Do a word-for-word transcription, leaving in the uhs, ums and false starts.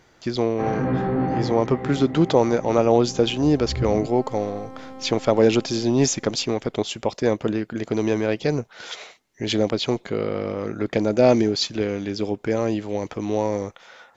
Ils ont, ils ont un peu plus de doutes en, en allant aux États-Unis parce qu'en gros, quand, si on fait un voyage aux États-Unis, c'est comme si en fait on supportait un peu l'é- l'économie américaine. Et j'ai l'impression que le Canada, mais aussi le- les Européens, ils vont un peu moins.